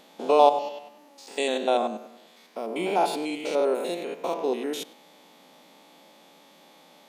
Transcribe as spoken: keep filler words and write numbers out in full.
Well, and um, uh, we got to meet each other, I think, a couple of years